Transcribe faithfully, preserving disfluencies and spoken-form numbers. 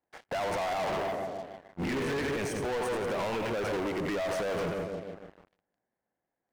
That was our outlet. Music and sports was the only place where we could be ourselves.